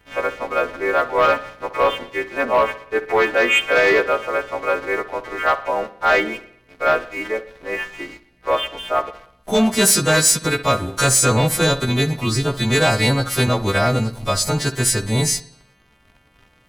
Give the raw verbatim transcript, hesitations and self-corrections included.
Seleção brasileira agora no próximo dia dezenove, depois da estreia da seleção brasileira contra o Japão, aí em Brasília, nesse próximo sábado. Como que a cidade se preparou? O Castelão foi a primeira, inclusive a primeira arena que foi inaugurada, né, com bastante antecedência.